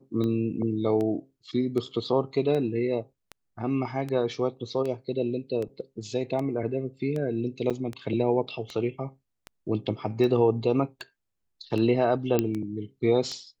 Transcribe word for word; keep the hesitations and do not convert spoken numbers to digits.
من من لو في باختصار كده اللي هي اهم حاجه شويه نصايح كده اللي انت ت- ازاي تعمل اهدافك فيها، اللي انت لازم تخليها واضحه وصريحه وانت محددها قدامك. خليها قابله لل- للقياس.